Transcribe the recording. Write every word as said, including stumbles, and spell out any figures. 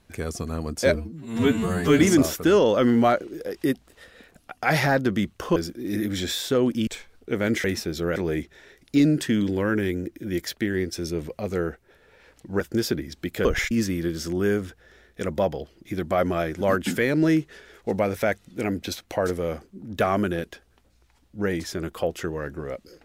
on that one too. Uh, but mm-hmm. but even still, I mean, my it, I had to be put. It was just so easy. Event races or actually into learning the experiences of other ethnicities because it's easy to just live in a bubble, either by my large family or by the fact that I'm just part of a dominant race in a culture where I grew up.